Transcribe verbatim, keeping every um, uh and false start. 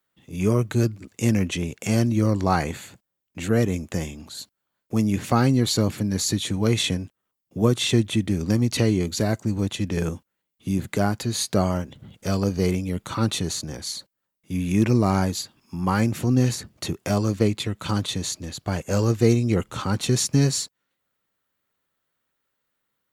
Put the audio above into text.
your good energy and your life dreading things. When you find yourself in this situation, what should you do? Let me tell you exactly what you do. You've got to start elevating your consciousness. You utilize mindfulness to elevate your consciousness. By elevating your consciousness,